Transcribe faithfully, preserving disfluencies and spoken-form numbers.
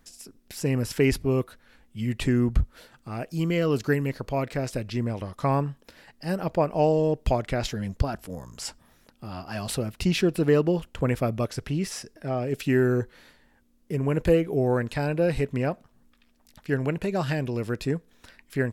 Same as Facebook, YouTube. Uh, email is grainmakerpodcast at gmail dot com and up on all podcast streaming platforms. Uh, I also have t-shirts available, twenty-five bucks a piece. Uh, if you're in Winnipeg or in Canada, hit me up. If you're in Winnipeg, I'll hand deliver it to you. If you're in